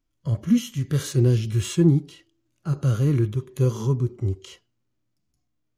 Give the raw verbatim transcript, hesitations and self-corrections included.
En plus du personnage de Sonic, apparaît le Docteur Robotnik.